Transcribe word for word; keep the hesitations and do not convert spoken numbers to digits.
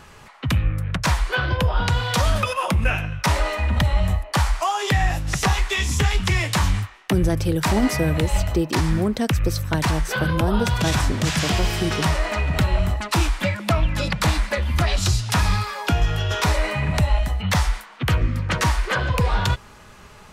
Unser Telefonservice steht Ihnen montags bis freitags von neun bis dreizehn Uhr zur Verfügung.